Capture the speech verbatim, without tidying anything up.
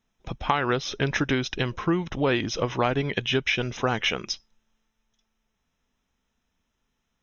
Papyrus introduced improved ways of writing Egyptian fractions.